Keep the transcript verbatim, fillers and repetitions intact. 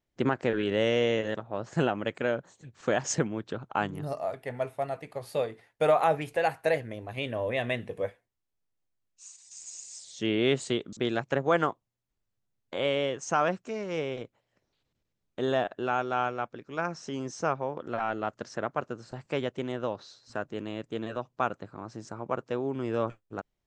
última que vi de, de los Juegos del Hambre creo fue hace muchos años. No, qué mal fanático soy. Pero ah, viste las tres, me imagino, obviamente, pues. Sí, sí, vi las tres. Bueno, eh, ¿sabes que la, la, la, la película Sin Sajo, la, la tercera parte, tú sabes que ella tiene dos, o sea, tiene, tiene dos partes, como Sin Sajo parte uno y dos.